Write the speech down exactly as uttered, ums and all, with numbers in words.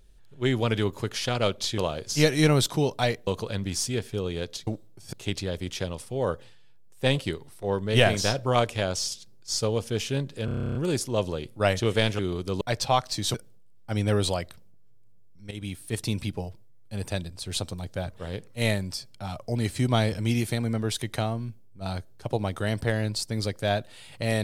We want to do a quick shout out to Realize. Yeah, you know, it's cool. I local N B C affiliate, K T I V Channel four. Thank you for making yes. that broadcast so efficient and really lovely. Right. To evangelize the. I talked to so, I mean, there was like maybe fifteen people in attendance or something like that. Right. And uh, only a few of my immediate family members could come. A couple of my grandparents, things like that, and.